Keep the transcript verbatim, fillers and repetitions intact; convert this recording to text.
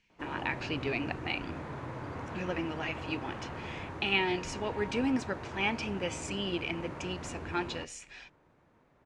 not actually doing the thing. You're living the life you want. And so what we're doing is we're planting this seed in the deep subconscious